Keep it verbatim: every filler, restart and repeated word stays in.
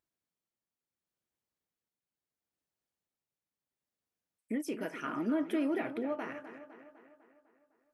十几克糖，那这有点多吧？